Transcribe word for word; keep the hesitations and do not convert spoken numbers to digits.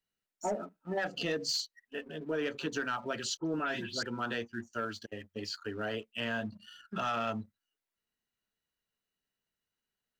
I, I have kids, whether you have kids or not, like a school night is like a Monday through Thursday, basically, right? And um,